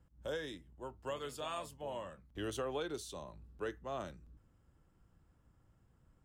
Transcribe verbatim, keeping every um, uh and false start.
Hey, we're Brothers Osborne. Here's our latest song, Break Mine.